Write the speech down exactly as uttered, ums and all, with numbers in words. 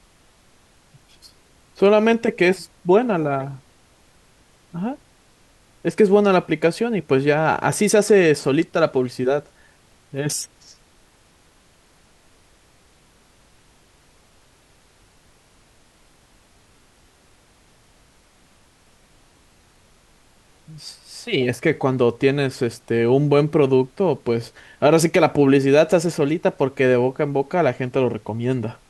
Solamente que es buena la... Ajá. Es que es buena la aplicación y pues ya así se hace solita la publicidad. Es... Sí, es que cuando tienes este un buen producto, pues ahora sí que la publicidad se hace solita porque de boca en boca la gente lo recomienda.